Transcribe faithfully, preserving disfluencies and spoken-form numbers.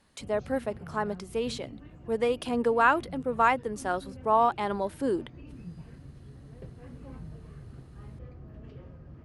to their perfect acclimatization, where they can go out and provide themselves with raw animal food.